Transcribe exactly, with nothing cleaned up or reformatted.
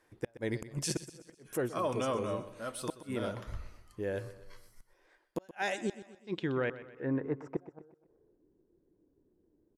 that many just oh no no absolutely you not. know yeah but I, I think you're right, and it's